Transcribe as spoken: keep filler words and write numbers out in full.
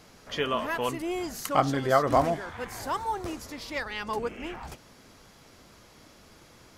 Actually, a lot of fun. I'm nearly out of ammo. But someone needs to share ammo with me.